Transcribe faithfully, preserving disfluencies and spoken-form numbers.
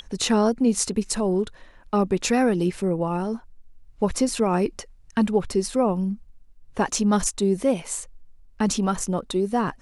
The child needs to be told, arbitrarily for a while, what is right and what is wrong, that he must do this, and he must not do that.